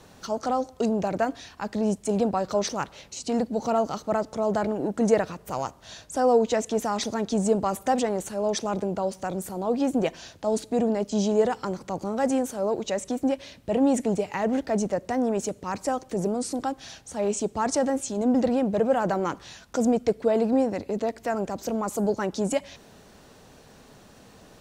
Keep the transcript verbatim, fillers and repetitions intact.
халықаралық ұйымдардан аккредиттелген байқаушылар, шетелдік бұқаралық ақпарат құралдарының өкілдері қатыса алады. Сайлау учаскесі ашылған кезден бастап және сайлаушылардың дауыстарын санау кезінде дауыс беру нәтижелері анықталғанға дейін сайлау учаскесінде бір мезгілде әрбір кандидаттан немесе партиялық тізімін ұсынған саяси партиядан сенім білдірген бір-бір адамнан қызметтік куәлігі мен редакцияның тапсырмасы болған кезде